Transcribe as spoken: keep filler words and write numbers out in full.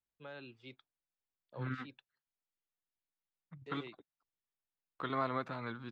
اسمها الفيتو او مم. الفيتو. ايه كل هي؟ كل معلوماتي عن الفيديو.